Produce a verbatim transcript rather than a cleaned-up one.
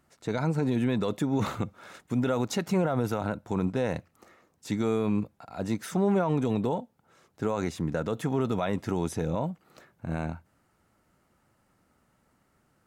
제가 항상 요즘에 너튜브 분들하고 채팅을 하면서 보는데 지금 아직 이십 명 정도 들어와 계십니다. 너튜브로도 많이 들어오세요. 아.